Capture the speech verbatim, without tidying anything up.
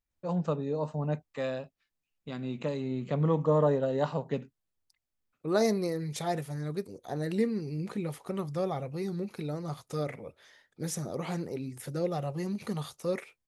هم فبيقفوا هناك آه، يعني يك- يكملوا الجارة يريحوا كده. والله يعني مش عارف، انا لو جيت انا ليه ممكن لو فكرنا في دولة عربية، ممكن لو انا اختار مثلا اروح انقل في دولة عربية، ممكن اختار